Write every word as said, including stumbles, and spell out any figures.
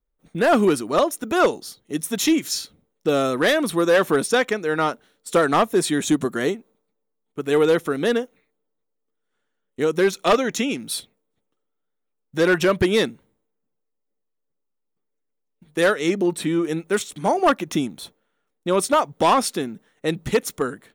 Now who is it? Well, it's the Bills. It's the Chiefs. The Rams were there for a second. They're not starting off this year super great, but they were there for a minute. You know, there's other teams that are jumping in. They're able to, and they're small market teams. You know, it's not Boston and Pittsburgh